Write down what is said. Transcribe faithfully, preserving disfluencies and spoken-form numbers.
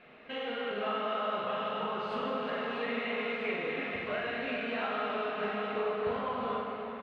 अल्लाह सुन ले फरियाद को